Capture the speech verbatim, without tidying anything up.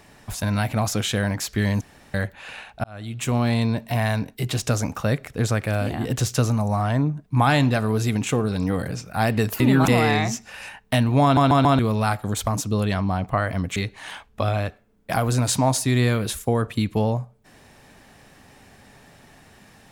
And I can also share an experience where uh, you join and it just doesn't click. There's like a, yeah. it just doesn't align. My endeavor was even shorter than yours. I did thirty days and one, one, one to a lack of responsibility on my part, amateur. But I was in a small studio. It was four people.